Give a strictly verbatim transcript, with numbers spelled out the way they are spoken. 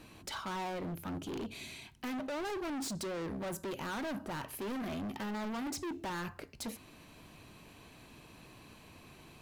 tired and funky. And all I wanted to do was be out of that feeling, and I wanted to be back to